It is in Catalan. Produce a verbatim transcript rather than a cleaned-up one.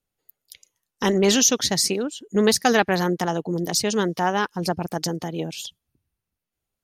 En mesos successius, només caldrà presentar la documentació esmentada als apartats anteriors.